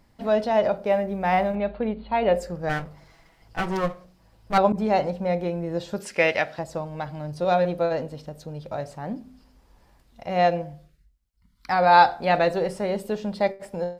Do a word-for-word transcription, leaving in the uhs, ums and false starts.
Ich wollte halt auch gerne die Meinung der Polizei dazu hören. Also warum die halt nicht mehr gegen diese Schutzgelderpressungen machen und so, aber die wollten sich dazu nicht äußern. Ähm, aber ja, bei so essayistischen Texten